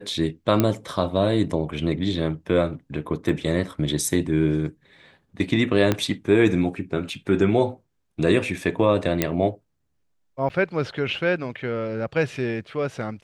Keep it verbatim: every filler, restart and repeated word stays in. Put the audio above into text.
J'ai pas mal de travail, donc je néglige un peu hein, le côté bien-être, mais j'essaie de d'équilibrer un petit peu et de m'occuper un petit peu de moi. D'ailleurs, tu fais quoi dernièrement? En fait, moi, ce que je fais, donc euh, après, c'est, tu vois, c'est un